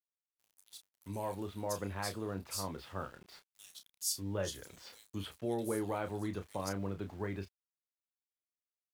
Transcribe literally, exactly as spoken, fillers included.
Marvelous Marvin Hagler and Thomas Hearns. Legends, whose four-way rivalry defined one of the greatest